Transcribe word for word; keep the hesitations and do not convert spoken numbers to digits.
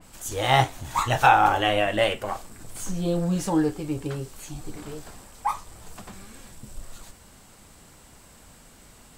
Tiens, là, là, là, pas. Tiens, oui, ils sont là, tes bébés. Tiens, tes bébés.